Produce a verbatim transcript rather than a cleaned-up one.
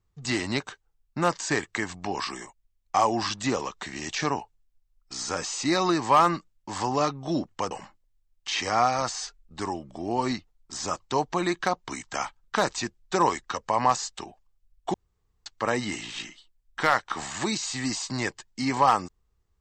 денег на церковь Божию. А уж дело к вечеру. Засел Иван в лагу потом. Час, другой, затопали копыта. Катит тройка по мосту. Купец проезжий. Как высвистнет Иван